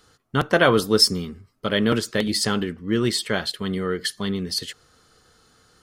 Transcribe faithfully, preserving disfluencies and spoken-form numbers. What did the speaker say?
Not that I was listening, but I noticed that you sounded really stressed when you were explaining the situation.